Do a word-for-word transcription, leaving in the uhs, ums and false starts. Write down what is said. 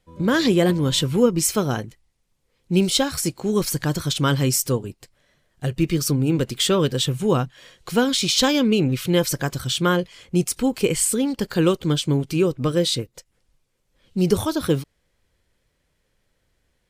מה היה לנו השבוע בספרד? נמשך סיקור הפסקת החשמל ההיסטורית. על פי פרסומים בתקשורת השבוע, כבר שישה ימים לפני הפסקת החשמל נצפו כ-עשרים תקלות משמעותיות ברשת. מדוחות החברה